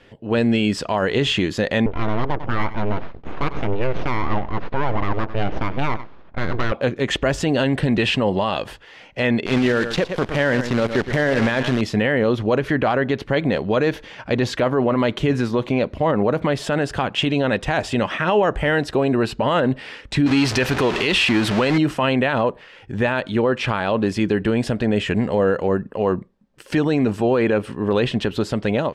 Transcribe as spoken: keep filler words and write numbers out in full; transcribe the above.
when these are issues. And another part in the section you saw a story that I want you to saw here about expressing unconditional love. And in your tip for parents, you know, if your parent, imagine these scenarios, what if your daughter gets pregnant? What if I discover one of my kids is looking at porn? What if my son is caught cheating on a test? You know, how are parents going to respond to these difficult issues when you find out that your child is either doing something they shouldn't or or or filling the void of relationships with something else?